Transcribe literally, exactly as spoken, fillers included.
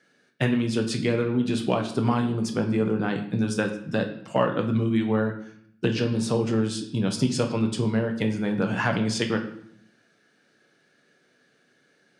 enemies are together. We just watched The Monuments Men the other night, and there's that that part of the movie where the German soldiers, you know, sneaks up on the two Americans and they end up having a cigarette.